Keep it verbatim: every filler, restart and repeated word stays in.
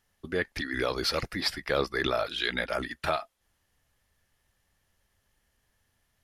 de actividades artísticas de la Generalitat.